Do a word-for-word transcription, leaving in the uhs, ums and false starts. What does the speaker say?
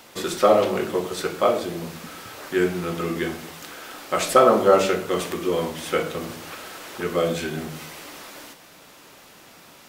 Se staramo i koliko se pazimo jedni na druge. A šta nam kaže Gospod u ovom svetom evanđelju?